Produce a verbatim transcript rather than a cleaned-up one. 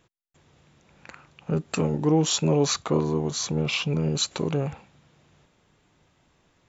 это грустно рассказывать смешные истории